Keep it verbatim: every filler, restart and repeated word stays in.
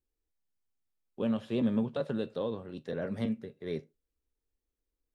Bueno, sí, a mí me gusta hacer de todo, literalmente, de